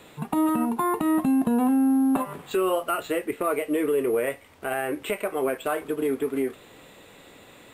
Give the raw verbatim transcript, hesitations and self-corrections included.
So that's it. Before I get noodling away, um, check out my website w w w